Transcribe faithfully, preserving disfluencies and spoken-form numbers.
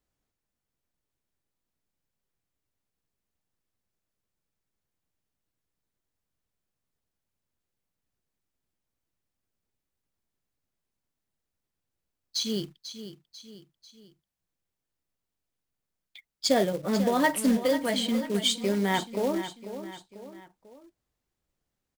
जी, जी, जी, जी। चलो अ, बहुत simple question पूछती हूँ मैं आपको।